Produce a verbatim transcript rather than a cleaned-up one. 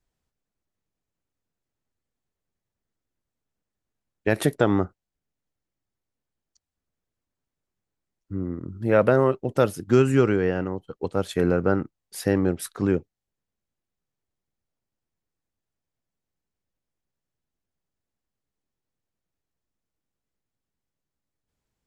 Gerçekten mi? Hmm. Ya ben o, o tarz göz yoruyor yani o, o tarz şeyler. Ben sevmiyorum, sıkılıyor.